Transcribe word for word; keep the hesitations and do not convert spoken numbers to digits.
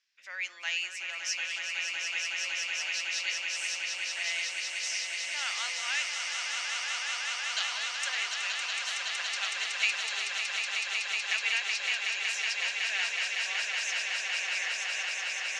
very lazy on social relationships. No, I like the old days where we used to catch up with people. I mean, actually, I think this is talking about